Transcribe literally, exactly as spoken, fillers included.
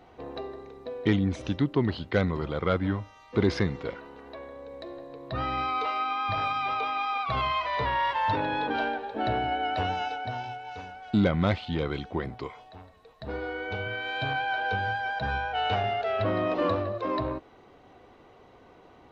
El Instituto Mexicano de la Radio presenta La magia del cuento.